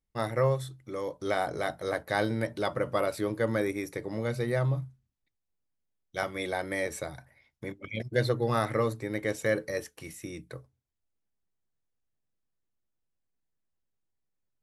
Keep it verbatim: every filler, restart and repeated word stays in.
Arroz, lo, la, la, la carne, la preparación que me dijiste, ¿cómo que se llama? La milanesa. Me imagino que eso con arroz tiene que ser exquisito.